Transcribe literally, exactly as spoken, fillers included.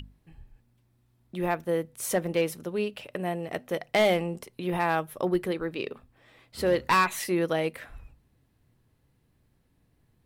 you have the seven days of the week, and then at the end, you have a weekly review. So it asks you, like,